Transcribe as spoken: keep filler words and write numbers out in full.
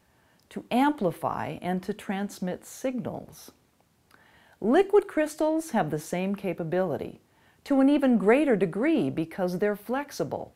to amplify and to transmit signals. Liquid crystals have the same capability, to an even greater degree because they're flexible.